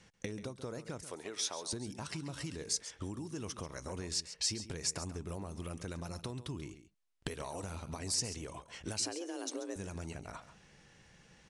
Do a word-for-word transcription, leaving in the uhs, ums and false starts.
El doctor Eckhart von Hirschhausen y Achim Achilles, gurú de los corredores, siempre están de broma durante la maratón T U I. Pero ahora va en serio. La salida a las nueve de la mañana.